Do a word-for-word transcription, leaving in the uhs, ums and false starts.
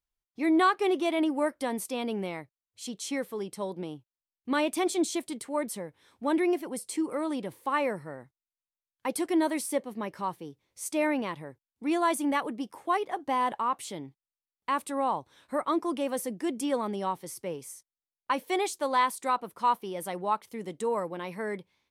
"You're not going to get any work done standing there," she cheerfully told me. My attention shifted towards her, wondering if it was too early to fire her. I took another sip of my coffee, staring at her, realizing that would be quite a bad option. After all, her uncle gave us a good deal on the office space. I finished the last drop of coffee as I walked through the door when I heard,